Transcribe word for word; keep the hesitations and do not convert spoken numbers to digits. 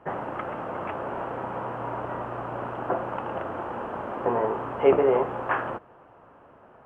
And then tape it in.